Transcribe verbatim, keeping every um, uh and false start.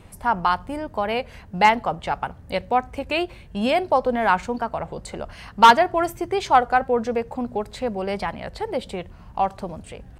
ব্যবস্থা বাতিল করে ব্যাংক অব জাপান। এরপর থেকেই ইয়েন পতনের আশঙ্কা করা হচ্ছিল। বাজার পরিস্থিতি সরকার পর্যবেক্ষণ করছে বলে জানিয়েছেন দেশটির অর্থমন্ত্রী।